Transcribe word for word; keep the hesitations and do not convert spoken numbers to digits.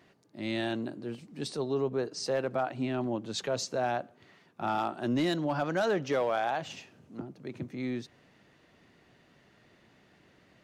And there's just a little bit said about him. We'll discuss that. Uh, and then we'll have another Joash, not to be confused